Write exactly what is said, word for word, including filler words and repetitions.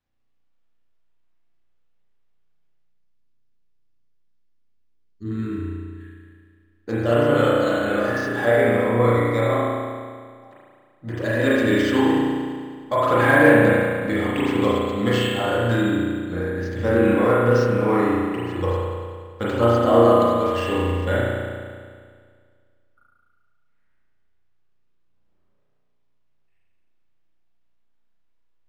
امم انت عارف، انا انا بحس بحاجه ان هو الجامعه بتأهلك للشغل اكتر حاجه، انك بيحطوك في ضغط مش على قد ال- الاستفاده من المواد، بس ان هو يحطوك في ضغط، فانت تعرف تتعود على الضغط ده في الشغل، فاهم؟